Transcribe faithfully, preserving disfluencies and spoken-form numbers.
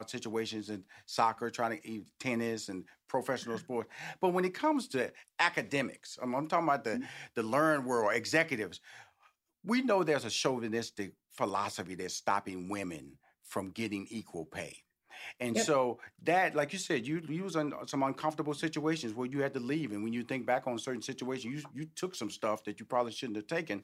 situations in soccer, trying to eat tennis and professional sports. But when it comes to academics, I'm, I'm talking about the, the learned world, executives, we know there's a chauvinistic philosophy that's stopping women from getting equal pay. And yep. so that, like you said, you, you was in some uncomfortable situations where you had to leave. And when you think back on certain situations, you, you took some stuff that you probably shouldn't have taken